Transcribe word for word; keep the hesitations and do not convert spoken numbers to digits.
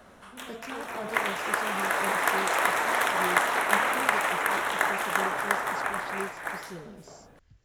The cloud audit was designed to increase accountability, improve the effective possibilities, especially for seniors.